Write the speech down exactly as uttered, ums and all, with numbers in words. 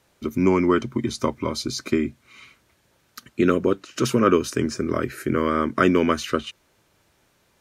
of knowing where to put your stop loss is key. You know, but just one of those things in life. You know, um, I know my strategy.